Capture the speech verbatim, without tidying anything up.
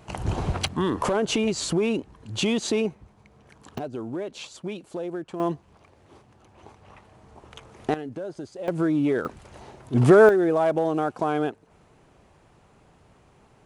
Mm. Crunchy, sweet, juicy, has a rich, sweet flavor to them. And it does this every year. Very reliable in our climate.